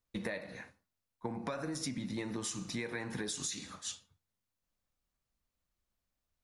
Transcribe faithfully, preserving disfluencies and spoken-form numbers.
Solitaria, con padres dividiendo su tierra entre sus hijos.